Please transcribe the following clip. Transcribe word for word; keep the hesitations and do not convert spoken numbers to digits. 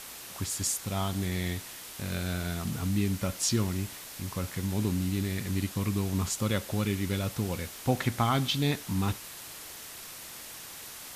queste strane eh, ambientazioni. In qualche modo mi viene, mi ricordo una storia a cuore rivelatore, poche pagine ma